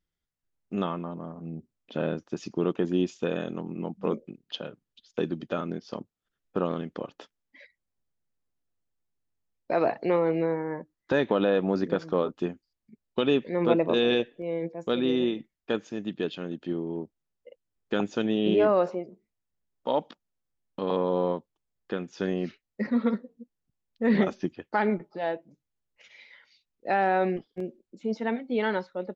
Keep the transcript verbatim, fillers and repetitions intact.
No, no, no, cioè, sei sicuro che esiste? Non, non pro- cioè, stai dubitando, insomma, però non importa. Vabbè, non, Te quale musica non- ascolti? Quali, non volevo eh, farti infastidire. quali canzoni ti piacciono di più? Canzoni Io sì. pop o canzoni classiche? Punk jazz. Ehm, sinceramente io non ascolto